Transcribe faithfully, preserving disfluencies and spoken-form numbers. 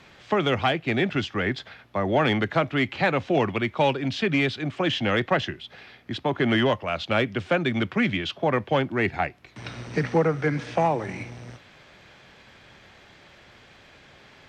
further hike in interest rates by warning the country can't afford what he called insidious inflationary pressures. He spoke in New York last night defending the previous quarter-point rate hike. It would have been folly